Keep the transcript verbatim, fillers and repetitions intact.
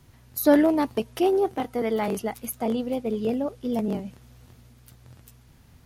Solo una pequeña parte de la isla está libre del hielo y la nieve.